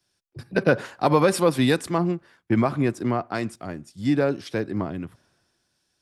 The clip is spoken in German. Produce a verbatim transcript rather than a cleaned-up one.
Aber weißt du, was wir jetzt machen? Wir machen jetzt immer eins eins. Jeder stellt immer eine Frage.